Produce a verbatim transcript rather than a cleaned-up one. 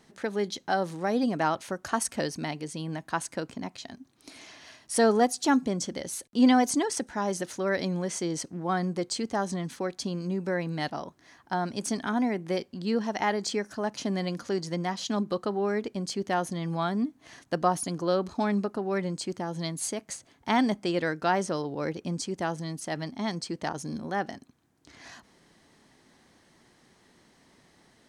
privilege of writing about for Costco's magazine, The Costco Connection. So let's jump into this. You know, it's no surprise that Flora Ulysses won the two thousand fourteen Newbery Medal. Um, it's an honor that you have added to your collection that includes the National Book Award in two thousand one, the Boston Globe Horn Book Award in two thousand six, and the Theodore Geisel Award in two thousand seven and two thousand eleven.